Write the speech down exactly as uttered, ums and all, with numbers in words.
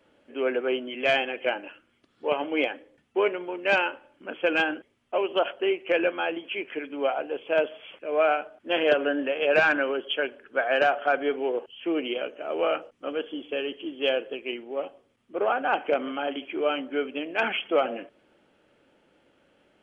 دول بيني لا أنا كان وهميان ونمونا مثلا أو ضغطي كلمالي شي كردوا على أساس سواء نهيلا لإيران وتشك بعراق بيبو سوريا أو ما بس يساركي زيارتك يبوا بروانا كم مالكي وان جوبدن ناشتوانن